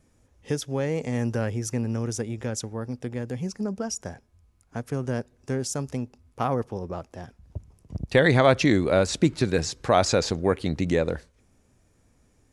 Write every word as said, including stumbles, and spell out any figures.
his way, and uh, he's going to notice that you guys are working together. He's going to bless that. I feel that there's something powerful about that. Terry, how about you? Uh, speak to this process of working together.